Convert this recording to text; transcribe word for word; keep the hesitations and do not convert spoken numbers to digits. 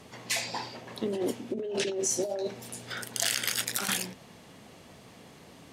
And then medium and slow. Um,